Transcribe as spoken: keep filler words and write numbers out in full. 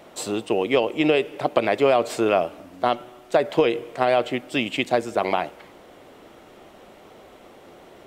十左右，因为他本来就要吃了，他再退，他要去自己去菜市场买。